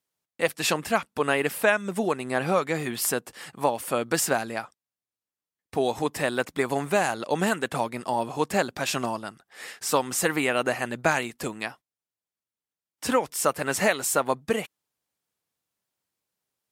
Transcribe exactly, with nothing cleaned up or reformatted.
eftersom trapporna i det fem våningar höga huset var för besvärliga. På hotellet blev hon väl omhändertagen av hotellpersonalen som serverade henne bergtunga. Trots att hennes hälsa var bräcklig